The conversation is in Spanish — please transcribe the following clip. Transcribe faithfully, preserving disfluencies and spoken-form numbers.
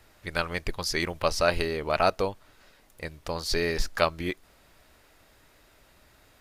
finalmente conseguir un pasaje barato. Entonces cambié,